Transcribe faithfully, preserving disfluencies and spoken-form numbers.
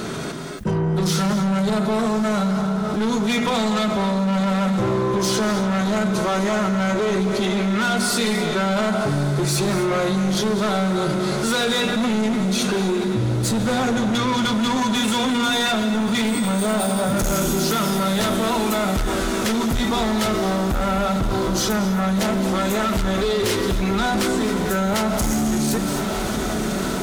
Dusza moja wolna lubi полна полна, душа моя твоя навеки навсегда. Ты все мои желания, заветные мечты. Тебя люблю, люблю, безумная любимая. Душа моя полна люби полна полна, душа моя твоя навеки навсегда.